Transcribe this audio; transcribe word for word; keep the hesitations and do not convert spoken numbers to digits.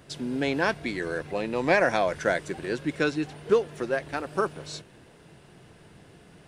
This may not be your airplane, no matter how attractive it is, because it's built for that kind of purpose.